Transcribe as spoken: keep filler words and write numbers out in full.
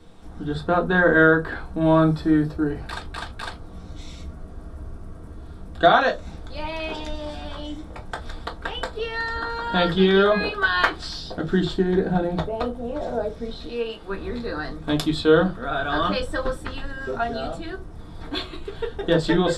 We're just about there, Eric. One, two, three. Got it. Yay! Thank you. Thank you. Thank you very much. I appreciate it, honey. Thank you. I appreciate what you're doing. Thank you, sir. Right on. Okay, so we'll see you Good on job. YouTube. Yes, you will.